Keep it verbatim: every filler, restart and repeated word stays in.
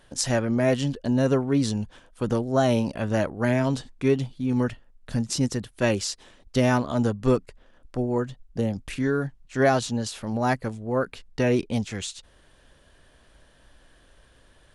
have imagined another reason for the laying of that round, good-humored, contented face down on the book board than pure drowsiness from lack of work-day interest.